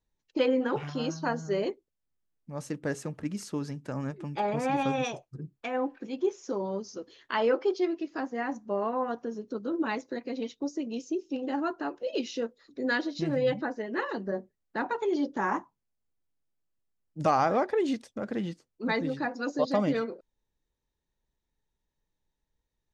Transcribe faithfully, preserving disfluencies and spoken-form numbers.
que ele não quis Ah, fazer. nossa, ele parece ser um preguiçoso, então, né? Pra não conseguir fazer essa É, história. é um preguiçoso. Aí eu que tive que fazer as botas e tudo mais para que a gente conseguisse, enfim, derrotar o bicho. Senão a gente não ia Uhum. fazer nada. Dá para acreditar, Dá, eu acredito, eu acredito, eu mas no acredito. caso você já Totalmente. criou.